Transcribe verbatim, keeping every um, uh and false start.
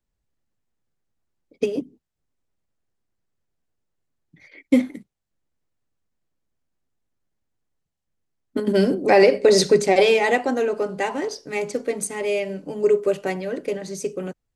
Sí. Ujú, vale, pues escucharé. Ahora cuando lo contabas, me ha hecho pensar en un grupo español que no sé si conoces.